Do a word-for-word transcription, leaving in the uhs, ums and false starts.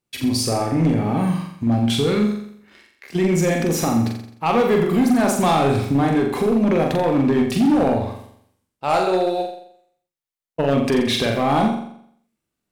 Ich muss sagen, ja, manche klingen sehr interessant. Aber wir begrüßen erstmal meine Co-Moderatoren, den Timo. Hallo. Und den Stefan.